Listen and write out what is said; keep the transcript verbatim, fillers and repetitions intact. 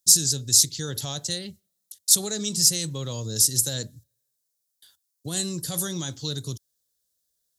of the Securitate. So what I mean to say about all this is that when covering my political